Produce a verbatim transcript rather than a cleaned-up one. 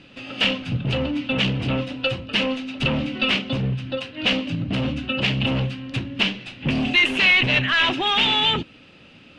They say that I won't